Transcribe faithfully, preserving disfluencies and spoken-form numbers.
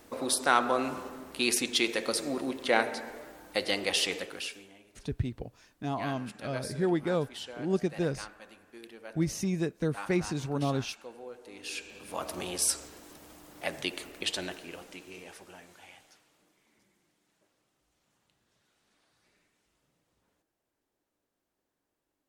A pusztában készítsétek az Úr útját, egyengessétek ösvényeit. To people. Now, um, uh, here we go. Look at this. We see that their faces were not as... Eddig Istennek írott igéje, foglaljunk helyet.